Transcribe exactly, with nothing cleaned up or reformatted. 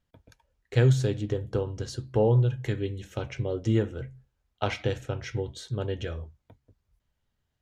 Cheu seigi denton da supponer che vegni fatg maldiever, ha Stefan Schmutz manegiau.